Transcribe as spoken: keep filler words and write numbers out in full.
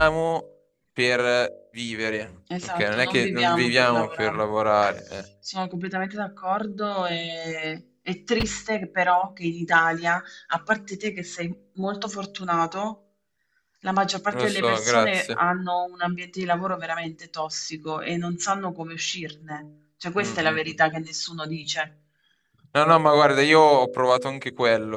per vivere, esatto, ok? Non è non che non viviamo, viviamo per, per lavorare. Eh. Sono completamente d'accordo e è triste però che in Italia, a parte te che sei molto fortunato, la maggior parte Lo delle so, persone grazie. hanno un ambiente di lavoro veramente tossico e non sanno come uscirne. Cioè, questa è la Mm-mm. verità che nessuno dice. No, no, ma guarda, io ho provato anche quello.